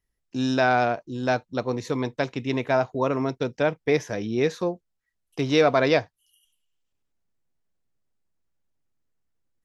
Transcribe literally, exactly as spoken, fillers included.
la, la, la condición mental que tiene cada jugador al momento de entrar pesa y eso te lleva para allá.